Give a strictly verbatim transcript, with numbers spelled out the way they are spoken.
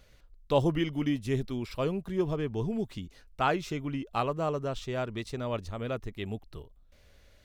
তহবিলগুলি যেহেতু স্বয়ংক্রিয়ভাবে বহুমুখী, তাই সেগুলি আলাদা আলাদা শেয়ার বেছে নেওয়ার ঝামেলা থেকে মুক্ত।